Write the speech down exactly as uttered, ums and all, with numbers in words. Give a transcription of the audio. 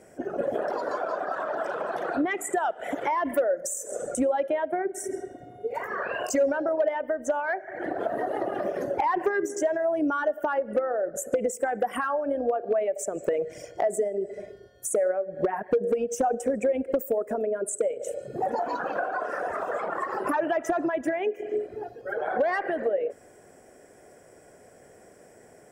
Next up, adverbs. Do you like adverbs? Yeah. Do you remember what adverbs are? Adverbs generally modify verbs. They describe the how and in what way of something, as in, Sarah rapidly chugged her drink before coming on stage. How did I chug my drink? Rapidly.